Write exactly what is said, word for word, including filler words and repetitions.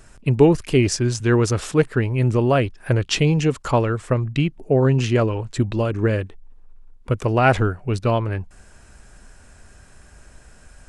In both cases, there was a flickering in the light and a change of color from deep orange-yellow to blood red, but the latter was dominant.